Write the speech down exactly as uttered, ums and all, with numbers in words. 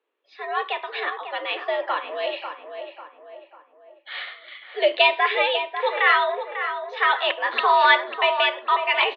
ฉันว่าแกต้องหาออร์แกไนเซอร์ก่อนเว้ยหรือแกจะให้พวกเราชาวเอกละครไปเป็นออร์แกไนเซอร์